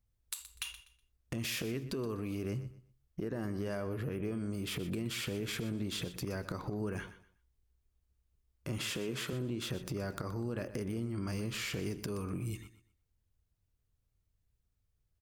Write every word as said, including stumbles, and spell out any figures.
Enshusho eyetoreire y'erangi ya bujwa eri omu maisho g'enshusho y'eshonda ishatu ya kahuura. Enshusho y'eshonda ishatu ya kahuura eri enyima y'enshusho eyetoreire.